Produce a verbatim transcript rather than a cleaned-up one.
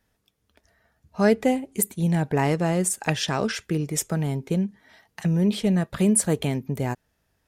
Heute ist Ina Bleiweiß als Schauspieldisponentin am Münchener Prinzregententheater.